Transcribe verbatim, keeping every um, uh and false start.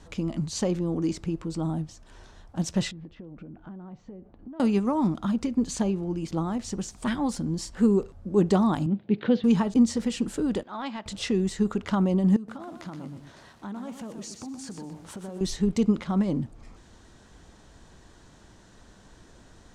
and saving all these people's lives, and especially the children. And I said, no, you're wrong. I didn't save all these lives. There was thousands who were dying because we had insufficient food, and I had to choose who could come in and who can't come in. And I felt responsible for those who didn't come in.